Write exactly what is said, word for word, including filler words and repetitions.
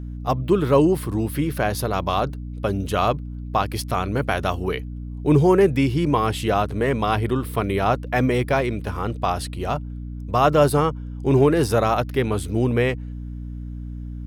अब्दुल रऊफ़ रूफ़ी फैसलाबाद, पंजाब, पाकिस्तान में पैदा हुए। उन्होंने दीही माशियात में माहिरुल फ़नयात एम ए का इम्तिहान पास किया। बाद अज़ां उन्होंने ज़राअत के मज़मून में